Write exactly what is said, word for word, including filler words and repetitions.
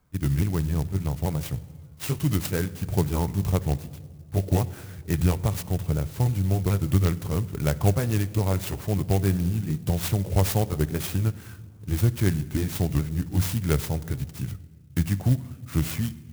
et de m'éloigner un peu de l'information, surtout de celle qui provient d'outre-Atlantique. Pourquoi ? Eh bien parce qu'entre la fin du mandat de Donald Trump, la campagne électorale sur fond de pandémie, les tensions croissantes avec la Chine, les actualités sont devenues aussi glaçantes qu'addictives. Et du coup, je suis